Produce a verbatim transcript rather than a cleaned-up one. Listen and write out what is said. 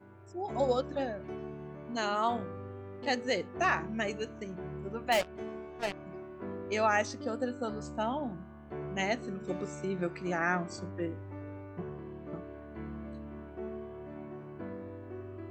Sua outra. Não. Quer dizer, tá, mas assim, tudo bem. Eu acho que outra solução, né, se não for possível criar um super